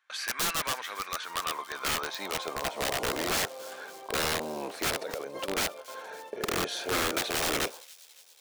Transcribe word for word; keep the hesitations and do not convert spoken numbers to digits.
semana, vamos a ver la semana lo que da de sí, va a ser una semana movida, con cierta calentura. Es eh, la semana